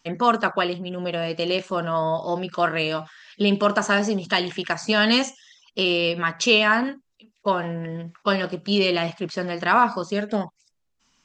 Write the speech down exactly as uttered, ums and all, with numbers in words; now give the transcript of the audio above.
le importa cuál es mi número de teléfono o mi correo, le importa saber si mis calificaciones eh, machean con, con lo que pide la descripción del trabajo, ¿cierto?